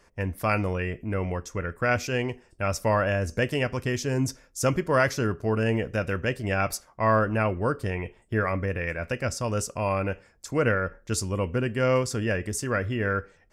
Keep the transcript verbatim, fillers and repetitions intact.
And finally, no more Twitter crashing. Now, as far as banking applications, some people are actually reporting that their banking apps are now working here on Beta eight. I think I saw this on Twitter just a little bit ago. So yeah, you can see right here,